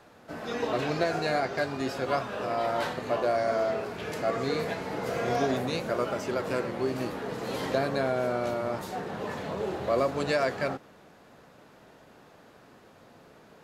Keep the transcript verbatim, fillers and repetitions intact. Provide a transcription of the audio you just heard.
Bangunannya akan diserah uh, kepada kami minggu ini, kalau tak silap saya minggu ini. Dan uh, walaupun dia akan